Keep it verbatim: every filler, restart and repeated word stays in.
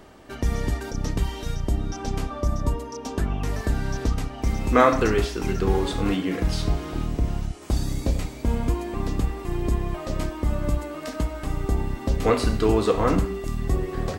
Mount the rest of the doors on the units. Once the doors are on,